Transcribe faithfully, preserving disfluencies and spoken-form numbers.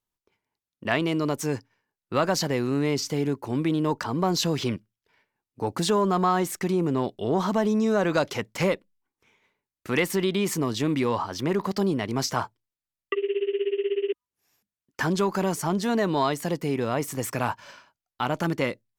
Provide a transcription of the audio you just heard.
来年の夏、我が社で運営しているコンビニの看板商品、極上生アイスクリームの大幅リニューアルが決定。プレスリリースの準備を始めることになりました。誕生からさんじゅうねんも愛されているアイスですから、改めて